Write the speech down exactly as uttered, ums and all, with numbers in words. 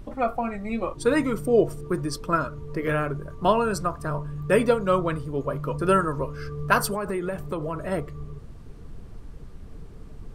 What about Finding Nemo? So they go forth with this plan to get out of there. Marlin is knocked out. They don't know when he will wake up, so they're in a rush. That's why they left the one egg.